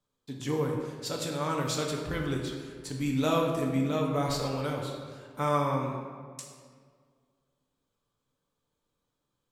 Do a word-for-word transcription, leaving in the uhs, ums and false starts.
to joy. Such an honor, such a privilege to be loved and be loved by someone else. Um,